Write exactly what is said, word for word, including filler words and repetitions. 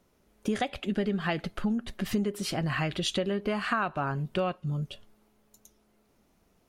Direkt über dem Haltepunkt befindet sich eine Haltestelle der H-Bahn Dortmund.